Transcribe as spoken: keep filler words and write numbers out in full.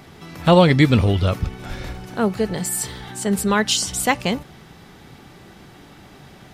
How long have you been holed up? Oh, goodness. Since March second.